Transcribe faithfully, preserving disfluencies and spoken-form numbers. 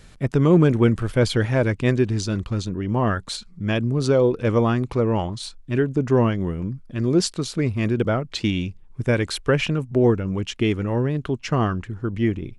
At the moment when Professor Haddock ended his unpleasant remarks, Mademoiselle Eveline Clarence entered the drawing-room and listlessly handed about tea with that expression of boredom which gave an oriental charm to her beauty.